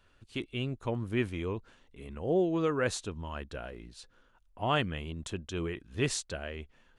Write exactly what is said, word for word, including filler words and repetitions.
in convivial in all the rest of my days. I mean to do it this day,